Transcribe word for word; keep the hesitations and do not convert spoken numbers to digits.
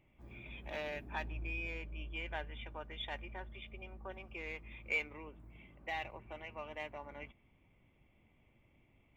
پدیده دیگه وزش باد شدید هست پیش بینی می‌کنیم که امروز در استان‌های واقع در دامنه‌های